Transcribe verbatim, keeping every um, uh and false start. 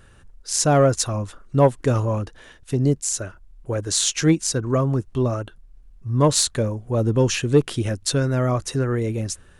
Saratov, Novgorod, Vinnytsia, where the streets had run with blood, Moscow, where the Bolsheviki had turned their artillery against